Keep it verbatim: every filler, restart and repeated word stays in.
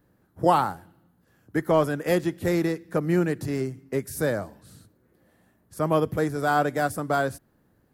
Why? Because an educated community excels. Some other places I would have got somebody